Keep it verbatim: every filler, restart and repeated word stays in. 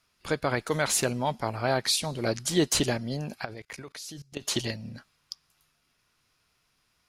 Préparé commercialement par la réaction de la diéthylamine avec l'oxyde d'éthylène.